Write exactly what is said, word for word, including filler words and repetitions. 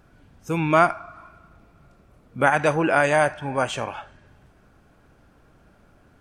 ثم بعده الآيات مباشرة.